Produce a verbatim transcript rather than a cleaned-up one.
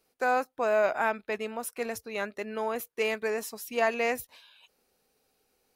puede- ah, pedimos que el estudiante no esté en redes sociales